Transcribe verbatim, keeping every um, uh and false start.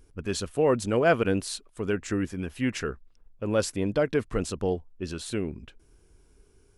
but this affords no evidence for their truth in the future, unless the inductive principle is assumed.